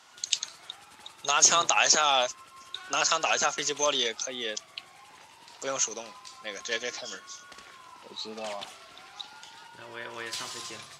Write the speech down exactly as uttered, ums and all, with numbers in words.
拿枪打一下，拿枪打一下飞机玻璃也可以，不用手动，那个直接直接开门。我知道啊。那我也我也上飞机了。